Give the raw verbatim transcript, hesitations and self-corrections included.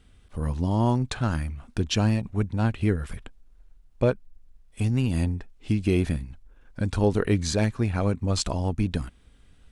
For a long time the giant would not hear of it, but in the end he gave in, and told her exactly how it must all be done.